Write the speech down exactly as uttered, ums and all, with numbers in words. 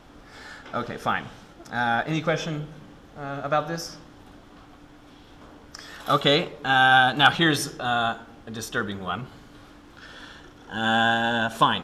Okay, fine. Uh, any question uh, about this? Okay, uh, now here's uh, a disturbing one. Uh, fine.